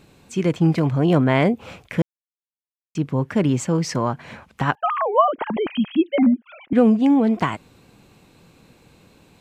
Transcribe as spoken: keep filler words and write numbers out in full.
机的听众朋友们，可以博客里搜索打，用英文打